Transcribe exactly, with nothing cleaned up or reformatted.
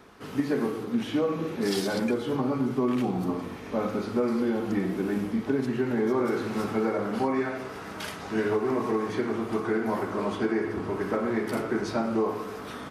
Dice la Constitución, eh, la inversión más grande de todo el mundo para preservar el medio ambiente, veintitrés millones de dólares, si no me falla la memoria. En el gobierno provincial nosotros queremos reconocer esto, porque también están pensando